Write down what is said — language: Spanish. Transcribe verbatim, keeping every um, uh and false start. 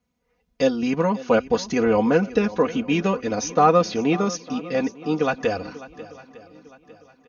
El libro fue posteriormente prohibido en Estados Unidos y en Inglaterra.